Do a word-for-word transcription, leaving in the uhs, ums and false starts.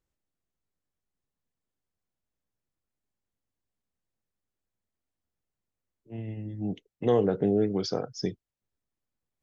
Mm, no, la tengo deshuesada, sí.